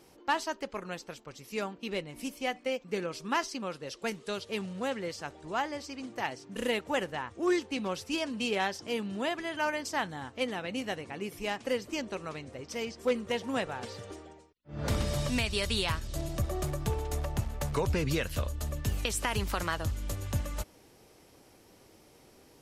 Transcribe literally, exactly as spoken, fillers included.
Pásate por nuestra exposición y benefíciate de los máximos descuentos en muebles actuales y vintage. Recuerda, últimos cien días en Muebles La Orensana, en la Avenida de Galicia trescientos noventa y seis, Fuentes Nuevas. Mediodía. COPE Bierzo. Estar informado.